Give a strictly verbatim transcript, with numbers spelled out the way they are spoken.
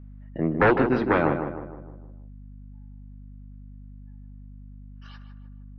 and bolted as well.